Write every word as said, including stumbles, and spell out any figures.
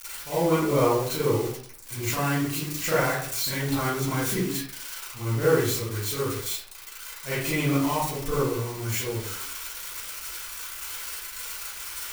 All went well till, in trying to keep track at the same time as my feet on a very slippery surface, I came an awful burr on my shoulder.